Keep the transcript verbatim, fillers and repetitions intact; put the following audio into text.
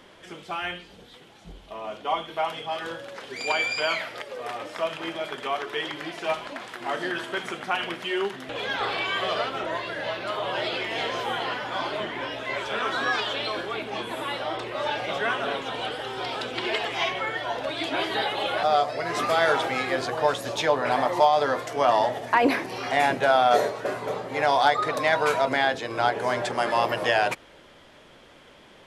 Some time. Uh, Dog the Bounty Hunter, his wife Beth, uh, son Leland, and daughter baby Lisa are here to spend some time with you. Uh, what inspires me is, of course, the children. I'm a father of twelve. I know. And, uh, you know, I could never imagine not going to my mom and dad.